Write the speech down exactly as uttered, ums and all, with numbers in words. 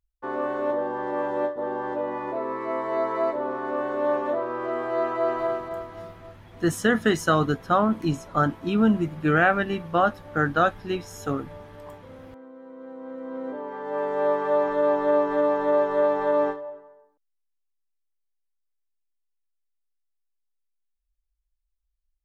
The surface of the town is uneven with gravelly but productive soil.